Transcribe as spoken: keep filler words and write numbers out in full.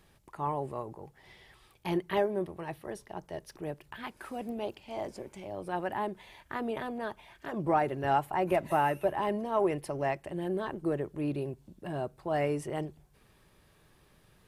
Carl Vogel. And I remember when I first got that script, I couldn't make heads or tails of it. I'm, I mean, I'm not, I'm bright enough, I get by, but I'm no intellect, and I'm not good at reading uh, plays. And